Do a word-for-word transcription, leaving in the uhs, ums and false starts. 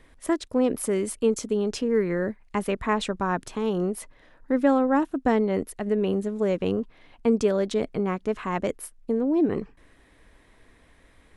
Such glimpses into the interior as a passerby obtains reveal a rough abundance of the means of living and diligent and active habits in the women.